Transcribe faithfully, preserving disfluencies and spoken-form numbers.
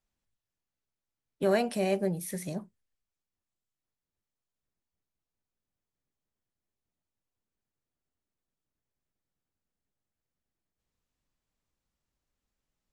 여행 계획은 있으세요?